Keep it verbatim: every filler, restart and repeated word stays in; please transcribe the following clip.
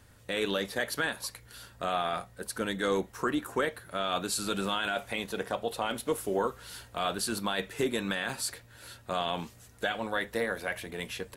a latex mask. Uh, it's going to go pretty quick. Uh, this is a design I've painted a couple times before. Uh, this is my Piggin mask. Um, that one right there is actually getting shipped